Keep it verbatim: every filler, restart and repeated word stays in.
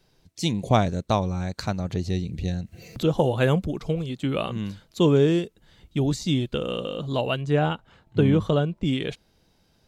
尽快的到来看到这些影片。最后我还想补充一句啊，嗯、作为游戏的老玩家，对于荷兰弟